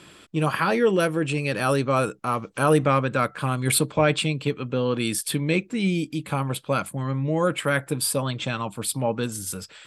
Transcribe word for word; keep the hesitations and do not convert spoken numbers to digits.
you know, how you're leveraging at Alibaba, uh, Alibaba dot com, your supply chain capabilities to make the e-commerce platform a more attractive selling channel for small businesses.